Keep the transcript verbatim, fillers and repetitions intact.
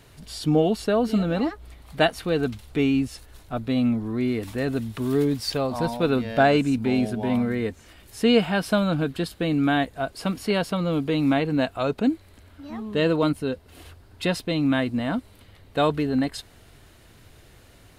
small cells yeah. in the middle, that's where the bees are being reared. They're the brood cells. Oh, that's where the yeah, baby the bees are ones. being reared. See how some of them have just been made. Uh, some see how some of them are being made and they're open. Yep. They're the ones that are just being made now. They'll be the next